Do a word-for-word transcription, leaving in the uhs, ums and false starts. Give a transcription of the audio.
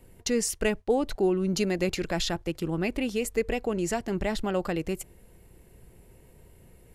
C spre pod, cu o lungime de circa șapte kilometri, este preconizat în preajma localității